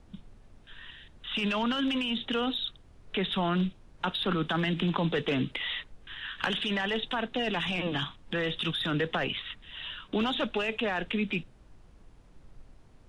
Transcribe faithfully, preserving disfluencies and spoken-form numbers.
sino unos ministros que son absolutamente incompetentes. Al final es parte de la agenda de destrucción de país. Uno se puede quedar criticando